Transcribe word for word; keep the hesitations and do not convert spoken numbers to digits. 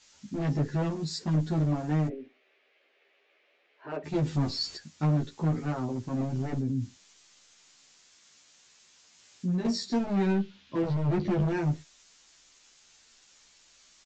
Met de glans van tourmalet haak je vast aan het koraal van mijn ribben. Nestel je als een witte raaf